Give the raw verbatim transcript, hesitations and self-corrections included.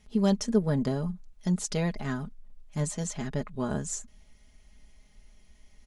He went to the window and stared out, as his habit was.